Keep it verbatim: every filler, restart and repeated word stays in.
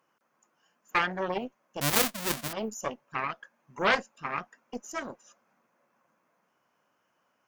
Finally, the neighborhood namesake park, Grove Park, itself.